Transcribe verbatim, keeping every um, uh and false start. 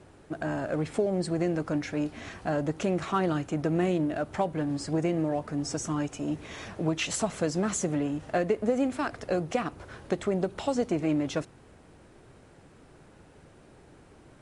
Uh, reforms within the country, uh, the King highlighted the main uh, problems within Moroccan society, which suffers massively. Uh, th there's in fact a gap between the positive image of